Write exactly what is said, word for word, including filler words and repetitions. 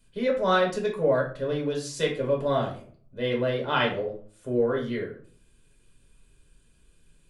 He applied to the court till he was sick of applying. They lay idle four years.